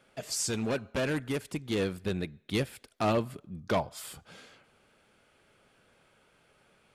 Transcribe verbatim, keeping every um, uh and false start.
And what better gift to give than the gift of golf?